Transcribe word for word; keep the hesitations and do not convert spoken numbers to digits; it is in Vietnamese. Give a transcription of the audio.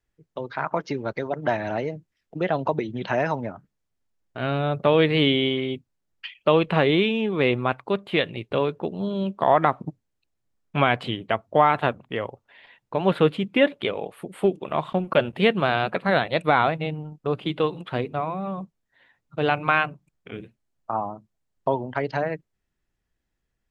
Tôi khá khó chịu về cái vấn đề đấy, không biết ông có bị như thế không nhở? Ờ, tôi thì tôi thấy về mặt cốt truyện thì tôi cũng có đọc, mà chỉ đọc qua thật, kiểu có một số chi tiết kiểu phụ phụ nó không cần thiết mà các tác giả nhét vào ấy, nên đôi khi tôi cũng thấy nó hơi lan man. Ừ. Ờ, tôi cũng thấy thế.